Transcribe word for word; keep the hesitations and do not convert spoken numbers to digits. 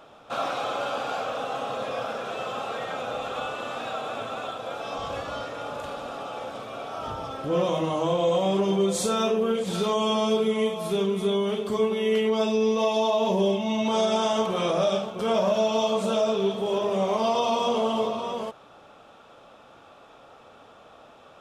گناه‌ها رو به سر بگذارید، زمزمه کنیم اللهم به حق هذا القرآن